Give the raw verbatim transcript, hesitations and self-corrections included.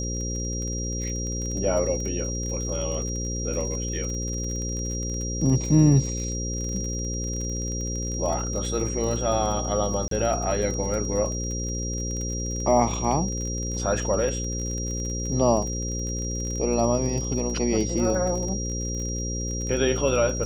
Ya, bro, pillo. Pues nada más. De locos, tío. Uh-huh. Buah, nosotros fuimos a, a la Matera ahí a comer, bro. Ajá. ¿Sabes cuál es? No. Pero la mami me dijo que nunca había ido. ¿Qué te dijo otra vez?